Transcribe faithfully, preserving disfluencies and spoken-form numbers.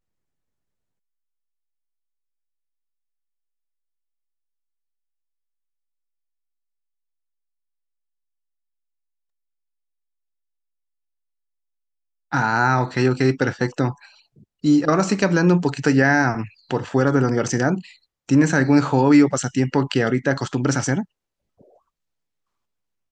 Ah, ok, ok, perfecto. Y ahora sí que hablando un poquito ya por fuera de la universidad, ¿tienes algún hobby o pasatiempo que ahorita acostumbres a hacer?